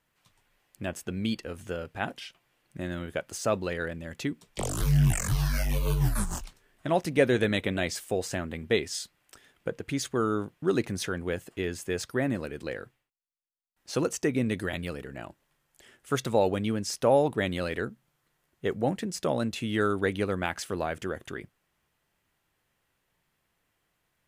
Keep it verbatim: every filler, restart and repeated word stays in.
And that's the meat of the patch. And then we've got the sub layer in there too. And altogether they make a nice full sounding bass. But the piece we're really concerned with is this granulated layer. So let's dig into Granulator now. First of all, when you install Granulator, it won't install into your regular Max for Live directory.